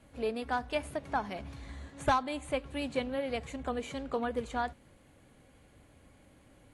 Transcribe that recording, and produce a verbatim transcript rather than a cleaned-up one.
लेने का कह सकता है। साबिक secretary general election commission Kumar Dilshad